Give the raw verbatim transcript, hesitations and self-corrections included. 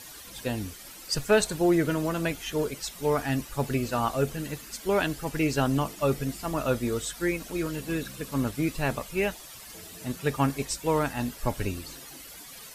Scanning. So first of all, you're going to want to make sure Explorer and Properties are open. If Explorer and Properties are not open somewhere over your screen, all you want to do is click on the View tab up here and click on Explorer and Properties.